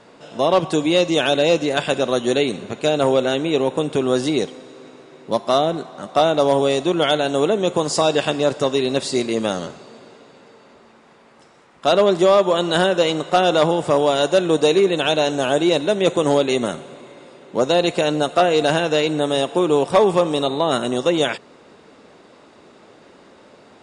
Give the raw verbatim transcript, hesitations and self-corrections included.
ضربت بيدي على يد أحد الرجلين فكان هو الأمير وكنت الوزير. وقال قال وهو يدل على أنه لم يكن صالحا يرتضي لنفسه الإمامة. قال والجواب أن هذا إن قاله فهو أدل دليل على أن عليا لم يكن هو الإمام، وذلك أن قائل هذا إنما يقوله خوفا من الله أن يضيع